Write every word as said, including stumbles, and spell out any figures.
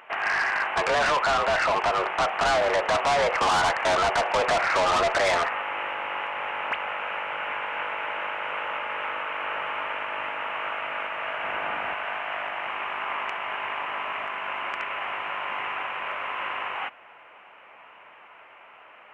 Гляжу, карандашом подправили, добавить марок на такую-то сумму, например.